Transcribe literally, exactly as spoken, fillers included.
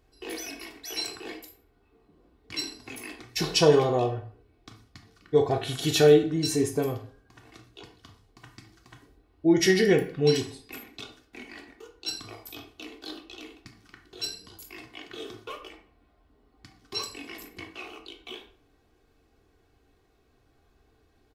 Küçük çay var abi. Yok, hakiki çay değilse istemem. Bu üçüncü gün mucit.